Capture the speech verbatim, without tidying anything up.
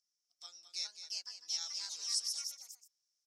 panggap niya po Diyos.